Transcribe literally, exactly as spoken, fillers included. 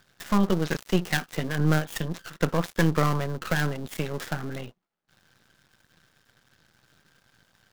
His father was a sea captain and merchant of the Boston Brahmin Crowninshield family.